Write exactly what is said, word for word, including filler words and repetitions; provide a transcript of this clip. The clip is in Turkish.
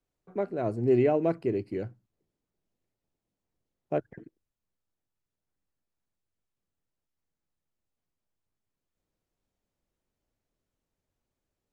Bakmak lazım. Veriyi almak gerekiyor. Hadi.